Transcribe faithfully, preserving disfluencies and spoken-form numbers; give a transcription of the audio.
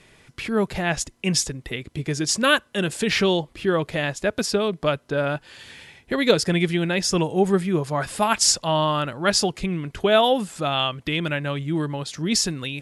Purocast Instant Take, because it's not an official Purocast episode, but uh, here we go. It's going to give you a nice little overview of our thoughts on Wrestle Kingdom twelve. Um, Damon, I know you were most recently